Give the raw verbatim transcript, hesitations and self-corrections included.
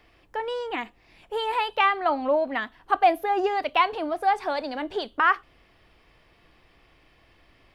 ก็นี่ไงพี่ให้แก้มลงรูปนะพอเป็นเสื้อยืดแต่แก้มพิมพ์ว่าเสื้อเชิ้ตอย่างเงี้ยมันผิดปะ